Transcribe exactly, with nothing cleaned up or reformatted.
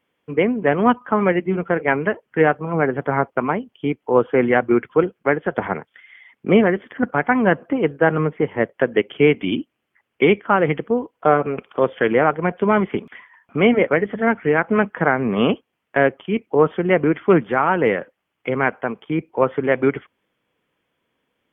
දැන් දැනුවත්කම වැඩි දියුණු කරගන්න ක්‍රියාත්මක වැඩසටහනක් තමයි Keep Australia Beautiful වැඩසටහන. මේ වැඩසටහන පටන් ගත්තේ එක්දාස් නවසිය හැත්තෑ දෙකේ දී ඒ කාලේ හිටපු ඕස්ට්‍රේලියාව අගමැතිතුමා විසින්. මේ වැඩසටහන ක්‍රියාත්මක කරන්නේ Keep Australia Beautiful ජාලය. එහෙම නැත්නම් Keep Australia Beautiful